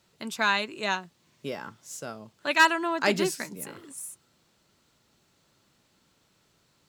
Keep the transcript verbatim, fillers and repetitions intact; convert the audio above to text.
And tried, yeah. Yeah, so. Like, I don't know what the I difference just, yeah. is.